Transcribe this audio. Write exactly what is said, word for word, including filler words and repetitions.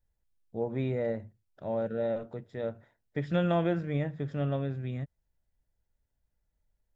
वो भी है। और अ, कुछ फिक्शनल नॉवेल्स भी हैं, फिक्शनल नॉवेल्स भी हैं।